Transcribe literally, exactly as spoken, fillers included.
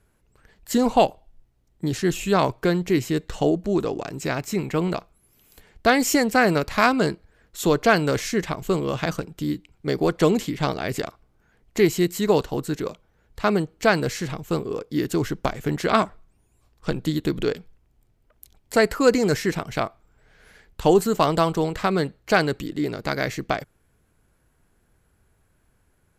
今后你是需要跟这些头部的玩家竞争的。当然现在呢，他们所占的市场份额还很低，美国整体上来讲，这些机构投资者他们占的市场份额也就是 百分之二， 很低，对不对？在特定的市场上，投资房当中他们占的比例呢，大概是百